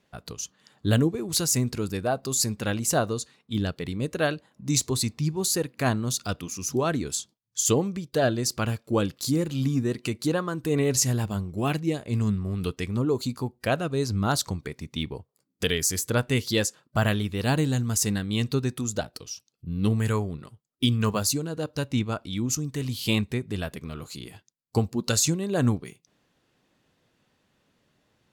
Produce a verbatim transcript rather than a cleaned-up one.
datos. La nube usa centros de datos centralizados y la perimetral dispositivos cercanos a tus usuarios. Son vitales para cualquier líder que quiera mantenerse a la vanguardia en un mundo tecnológico cada vez más competitivo. Tres estrategias para liderar el almacenamiento de tus datos. Número uno. Innovación adaptativa y uso inteligente de la tecnología. Computación en la nube.